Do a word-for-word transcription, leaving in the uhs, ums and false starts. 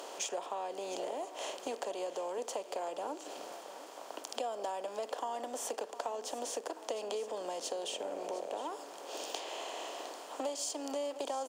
güçlü haliyle yukarıya doğru tekrardan gönderdim ve karnımı sıkıp, kalçamı sıkıp dengeyi bulmaya çalışıyorum burada. Ve şimdi biraz